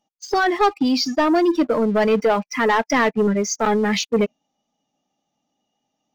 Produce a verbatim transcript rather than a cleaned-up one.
سالها پیش زمانی که به عنوان داوطلب در بیمارستان مشغول